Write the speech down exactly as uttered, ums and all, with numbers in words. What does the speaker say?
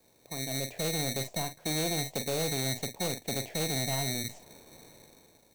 point on the trading of the stock, creating stability and support for the trading values.